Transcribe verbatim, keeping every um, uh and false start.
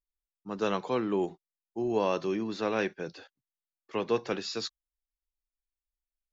Madankollu huwa għadu juża l-iPad, prodott tal-istess